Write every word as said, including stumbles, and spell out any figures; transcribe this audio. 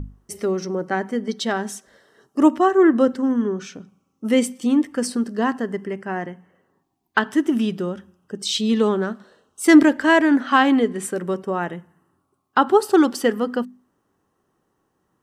Peste o jumătate de ceas, groparul bătu în ușă, vestind că sunt gata de plecare. Atât Vidor cât și Ilona se îmbrăcară în haine de sărbătoare. Apostol observă că